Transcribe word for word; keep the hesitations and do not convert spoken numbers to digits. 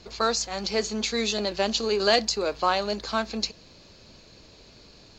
first, and his intrusion eventually led to a violent confrontation.